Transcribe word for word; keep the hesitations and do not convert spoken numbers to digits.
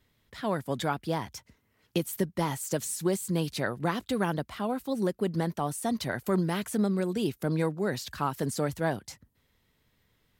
powerful drop yet. It's the best of Swiss nature wrapped around a powerful liquid menthol center for maximum relief from your worst cough and sore throat.